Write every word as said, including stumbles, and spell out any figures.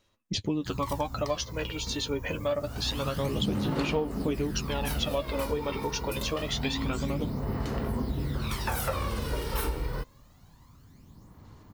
Mis puudutab aga Vakra vastumeelsust, siis võib Helme arvates selle taga olla sotside soov hoida uks pealinnas avatuna võimalikuks koalitsiooniks Keskerakonnaga.